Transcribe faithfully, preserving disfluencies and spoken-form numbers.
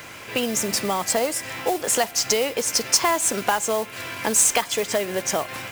beans and tomatoes. All that's left to do is to tear some basil and scatter it over the top.